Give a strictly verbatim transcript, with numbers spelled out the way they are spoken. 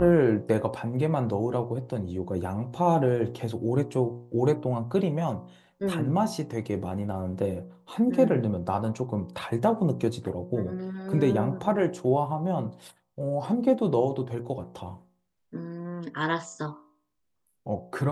를 내가 반 개만 넣으라고 했던 이유가 양파를 계속 오래쪽, 오랫동안 끓이면 음, 단맛이 되게 많이 나는데 한 개를 음, 넣으면 나는 조금 달다고 느껴지더라고. 근데 음, 양파를 좋아하면 어, 한 개도 넣어도 될 것 같아. 음, 알았어. 어, 그럼